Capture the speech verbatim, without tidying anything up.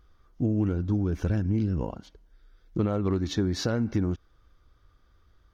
Una, due, tre, mille volte. Don Alvaro diceva: i santi non